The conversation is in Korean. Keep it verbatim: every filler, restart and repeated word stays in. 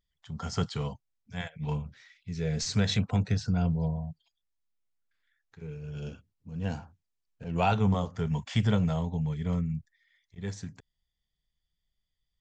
좀 갔었죠. 네, 뭐 이제 스매싱 펑키스나 뭐 그 뭐냐 락 음악들 뭐 키드락 나오고 뭐 이런 이랬을